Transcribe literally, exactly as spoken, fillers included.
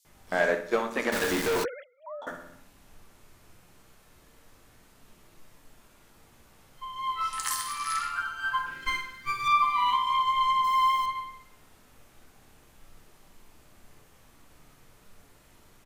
Alright, I don't think I'm going to be building.